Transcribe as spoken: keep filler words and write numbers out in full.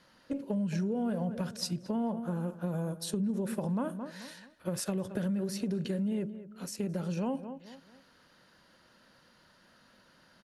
En jouant et en participant à, à ce nouveau format, ça leur permet aussi de gagner assez d'argent